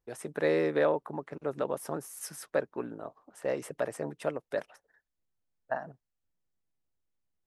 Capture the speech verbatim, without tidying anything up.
Yo siempre veo como que los lobos son su- súper cool, ¿no? O sea, y se parecen mucho a los perros. Claro.